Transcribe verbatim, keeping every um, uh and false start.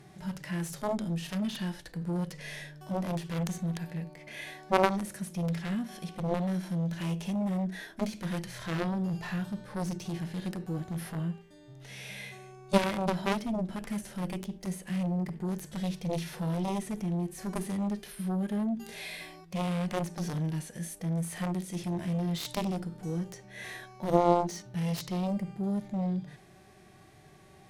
Podcast rund um Schwangerschaft, Geburt und entspanntes Mutterglück. Mein Name ist Christine Graf, ich bin Mama von drei Kindern und ich bereite Frauen und Paare positiv auf ihre Geburten vor. Ja, in der heutigen Podcast-Folge gibt es einen Geburtsbericht, den ich vorlese, der mir zugesendet wurde, der ganz besonders ist, denn es handelt sich um eine stille Geburt. Und bei stillen Geburten